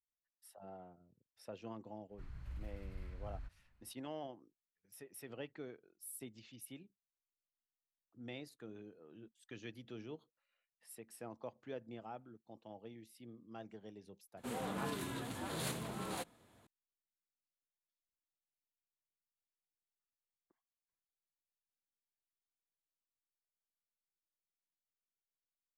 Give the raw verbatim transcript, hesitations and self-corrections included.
Ça ça joue un grand rôle. Mais voilà. Mais sinon, c'est c'est vrai que c'est difficile, mais ce que, heu, ce que je dis toujours, c'est que c'est encore plus admirable quand on réussit malgré les obstacles.